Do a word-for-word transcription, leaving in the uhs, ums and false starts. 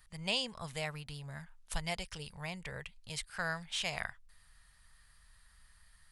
The name of their redeemer, phonetically rendered, is Kerm Sher.